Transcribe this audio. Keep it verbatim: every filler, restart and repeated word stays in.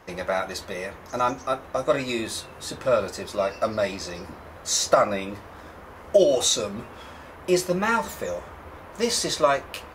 about this beer, and I'm, I, I've got to use superlatives like amazing, stunning, awesome, is the mouthfeel. This is like